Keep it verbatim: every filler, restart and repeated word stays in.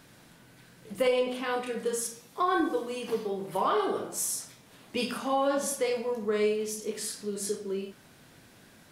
they encountered this unbelievable violence because they were raised exclusively